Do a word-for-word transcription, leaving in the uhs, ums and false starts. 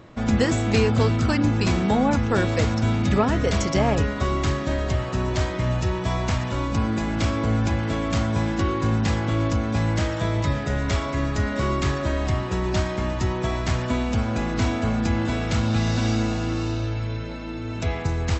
This vehicle couldn't be more perfect. Drive it today.